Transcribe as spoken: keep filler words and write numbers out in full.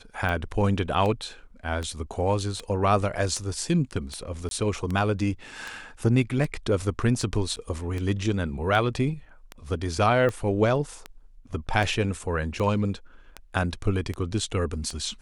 had pointed out as the causes, or rather as the symptoms of the social malady, the neglect of the principles of religion and morality, the desire for wealth, the passion for enjoyment, and political disturbances.